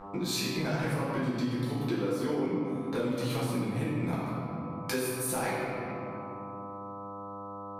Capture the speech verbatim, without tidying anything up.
Schick mir einfach bitte die gedruckte Version, damit ich was in den Händen habe. Das zeigt